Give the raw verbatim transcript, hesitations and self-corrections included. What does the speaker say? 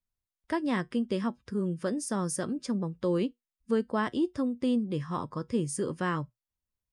Các nhà kinh tế học thường vẫn dò dẫm trong bóng tối, với quá ít thông tin để họ có thể dựa vào.